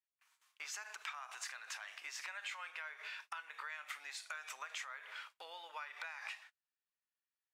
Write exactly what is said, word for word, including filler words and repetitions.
Is that the path it's going to take? Is it going to try and go underground from this earth electrode all the way back